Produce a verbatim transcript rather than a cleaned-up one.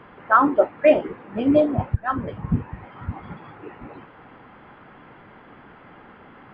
The sound of trains ringing and rumbling.